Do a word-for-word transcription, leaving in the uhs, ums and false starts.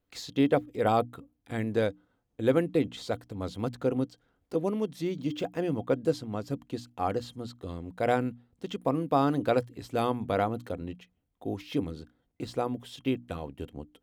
State of Iraq and the لیونٹٕچ سخت مذمت کٔرمٕژ تہٕ ووٚنمُت زِ یہِ چھِ امہِ مُقدس مذہب کِس آڑس منٛز کٲم کران تہٕ چھِ پنُن پان غلط اسلام برآمد کرنٕچ کوٗششہِ منٛز اسلامک سٹیٹ ناو دیُتمُت۔